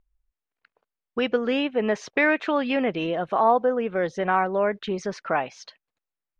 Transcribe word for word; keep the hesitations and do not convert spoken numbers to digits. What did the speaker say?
We believe in the spiritual unity of all believers in our Lord Jesus Christ.